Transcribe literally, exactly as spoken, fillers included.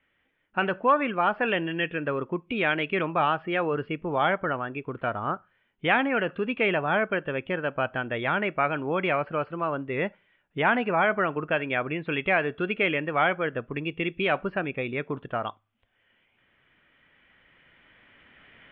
அந்த கோவில் வாசலில் நின்றுட்டு இருந்த ஒரு குட்டி யானைக்கு ரொம்ப ஆசையாக ஒரு சீப்பு வாழைப்பழம் வாங்கி கொடுத்தாராம். யானையோட துதிக்கையில் வாழைப்பழத்தை வைக்கிறத பார்த்த அந்த யானை பாகன் ஓடி அவசர அவசரமாக வந்து, யானைக்கு வாழைப்பழம் கொடுக்காதீங்க அப்படின்னு சொல்லிட்டு அது துதிக்கையிலேருந்து வாழைப்பழத்தை பிடுங்கி திருப்பி அப்புசாமி கையிலேயே கொடுத்துட்டாராம்.